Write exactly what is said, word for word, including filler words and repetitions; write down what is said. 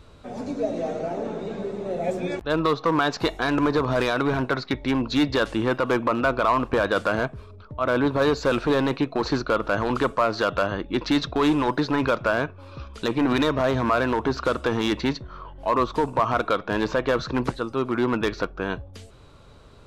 Then दोस्तों match के and में जब हरियाणवी हंटर्स की टीम जीत जाती है तब एक बंदा ग्राउंड पे आ जाता है और एल्विस भाई सेल्फी लेने की कोशिश करता है, उनके पास जाता है। ये चीज़ कोई नोटिस नहीं करता है, लेकिन विनय भाई हमारे नोटिस करते हैं ये चीज़ और उसको बाहर करते हैं, जैसा कि आप स्क्रीन पर चलते हुए वीडियो में देख सकते हैं।